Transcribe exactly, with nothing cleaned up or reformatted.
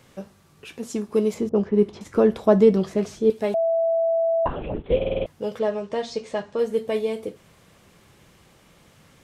Je sais pas si vous connaissez, donc c'est des petites colles trois D, donc celle-ci est pailletée argentée. Donc l'avantage c'est que ça pose des paillettes. Et...